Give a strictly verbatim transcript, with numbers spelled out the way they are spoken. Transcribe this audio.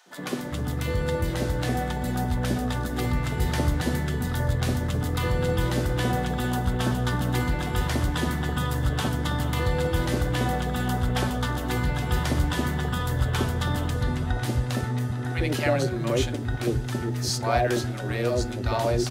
The camera's in motion, with the sliders and the rails and the dollies.